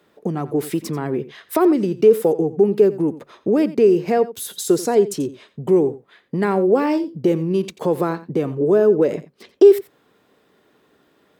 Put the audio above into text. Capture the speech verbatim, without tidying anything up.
una go fit marry. Family dey for ogbonge group wey dey help society grow. Na why dem need cover dem well well. If